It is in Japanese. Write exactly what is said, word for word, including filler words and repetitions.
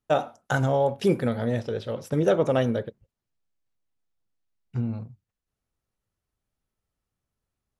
あ、あの、ピンクの髪の人でしょ。ちょっと見たことないんだけど。うん。